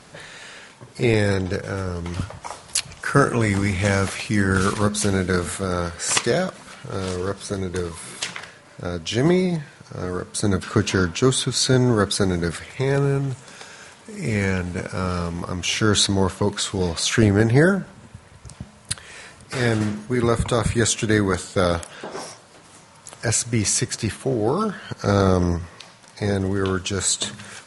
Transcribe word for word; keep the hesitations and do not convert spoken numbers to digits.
And um, currently we have here Representative uh, Stapp, uh, Representative uh, Jimmy, uh, Representative Co-Chair Josephson, Representative Hannon, and um, I'm sure some more folks will stream in here. And we left off yesterday with uh, S B sixty-four, um, and we were just